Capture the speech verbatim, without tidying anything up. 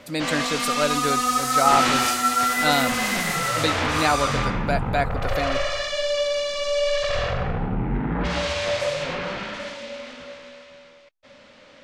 some internships that led into a, a job. And, um, but now work at the, back, back with the family.